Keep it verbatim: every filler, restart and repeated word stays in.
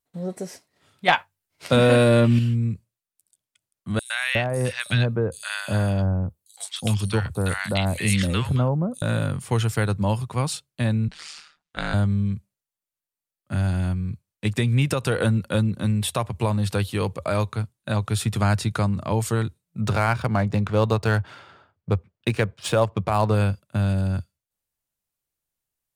Dat is... Ja. Um, wij, wij hebben, hebben uh, onze, onze dochter, dochter daarin meegenomen. Uh, voor zover dat mogelijk was. En um, um, ik denk niet dat er een, een, een stappenplan is dat je op elke, elke situatie kan overdragen. Maar ik denk wel dat er... Be- ik heb zelf bepaalde... Uh,